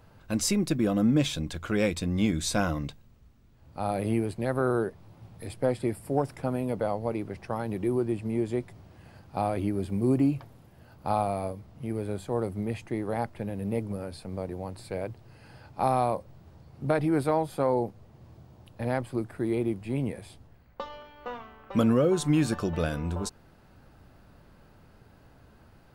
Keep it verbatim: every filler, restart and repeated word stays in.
and seemed to be on a mission to create a new sound. Uh, he was never especially forthcoming about what he was trying to do with his music. Uh, he was moody. Uh, he was a sort of mystery wrapped in an enigma, as somebody once said. Uh, but he was also an absolute creative genius. Monroe's musical blend was